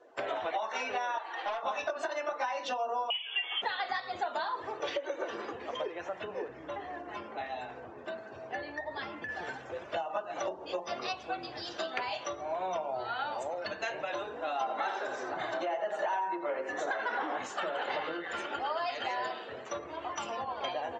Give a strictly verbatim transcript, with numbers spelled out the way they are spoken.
Okay na. Uh, pakita mo sa kanya magkain, Choro. Saan natin sa baw? Kapalikas ang tuhod. Kaya... Galing mo kumain. Dapat ang tuk-tuk. It's an expert in eating, right? Oh. Wow. Oh. But that balloon, uh, muscles. Yeah, that's the Andy Bird. Oh my God.